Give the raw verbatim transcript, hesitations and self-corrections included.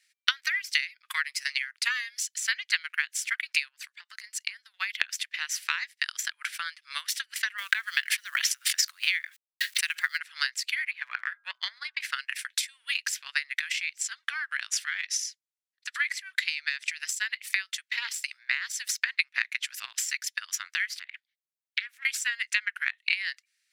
On Thursday, according to the New York Times, Senate Democrats struck a deal with Republicans and the White House to pass five bills that would fund most of the federal government for the rest of the fiscal year. The Department of Homeland Security, however, will only be funded for two weeks while they negotiate some guardrails for ICE. The breakthrough came after the Senate failed to pass the massive spending package with all six bills on Thursday. Every Senate Democrat and